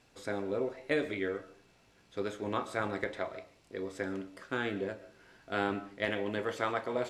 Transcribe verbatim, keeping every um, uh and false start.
Sound a little heavier, so this will not sound like a telly. It will sound kinda, um, and it will never sound like a Les